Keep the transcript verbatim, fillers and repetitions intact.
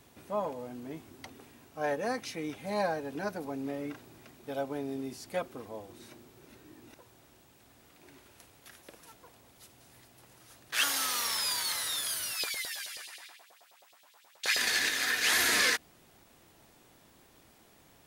following me, I had actually had another one made that I went in these scupper holes.